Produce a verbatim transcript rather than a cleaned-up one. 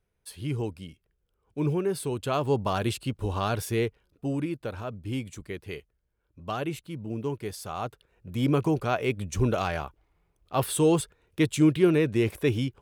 ہی ہوگی۔ انہوں نے سوچا وہ بارش کی پھوہار سے پوری طرح بھیگ چکے تھے۔ بارش کی بوندوں کے ساتھ دیمکوں کا ایک جھنڈ آیا۔ افسوس کہ چیونٹیوں نے دیکھتے ہی